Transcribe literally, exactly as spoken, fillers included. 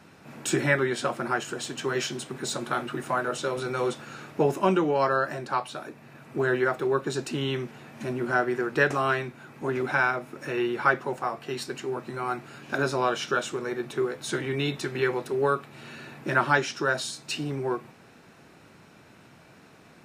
to handle yourself in high stress situations, because sometimes we find ourselves in those both underwater and topside, where you have to work as a team and you have either a deadline or you have a high profile case that you're working on that has a lot of stress related to it. So you need to be able to work in a high stress teamwork